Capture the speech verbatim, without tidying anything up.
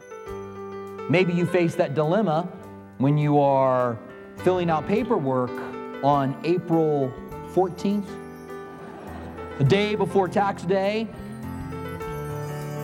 Maybe you face that dilemma when you are filling out paperwork on April fourteenth, the day before tax day.